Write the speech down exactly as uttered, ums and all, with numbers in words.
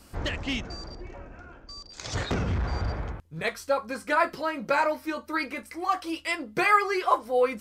تأكيد. Next up, this guy playing Battlefield three gets lucky and barely avoids